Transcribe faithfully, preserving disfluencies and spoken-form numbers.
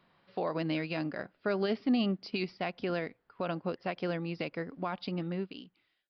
for when they were younger, for listening to secular, quote unquote, secular music or watching a movie.